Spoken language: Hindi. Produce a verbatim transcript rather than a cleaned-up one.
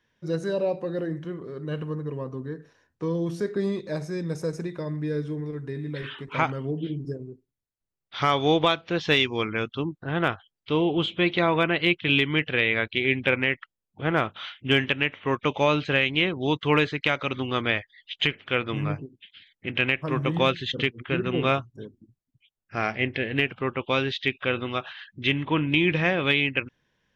जैसे यार आप अगर इंटरव्यू नेट बंद करवा दोगे तो उससे कई ऐसे नेसेसरी काम भी है जो मतलब डेली लाइफ के हाँ, काम है वो भी रुक जाएंगे। हाँ, वो बात तो सही बोल रहे हो तुम, है ना। तो उसपे क्या होगा ना, एक लिमिट रहेगा कि इंटरनेट, है ना, जो इंटरनेट प्रोटोकॉल्स रहेंगे वो थोड़े से क्या कर दूंगा मैं, स्ट्रिक्ट कर दूंगा। लिमिट। इंटरनेट हाँ लिमिट प्रोटोकॉल्स कर स्ट्रिक्ट कर लिमिट बोल दूंगा। सकते हैं। हाँ, इंटरनेट प्रोटोकॉल स्ट्रिक्ट कर दूंगा। जिनको नीड है वही इंटरनेट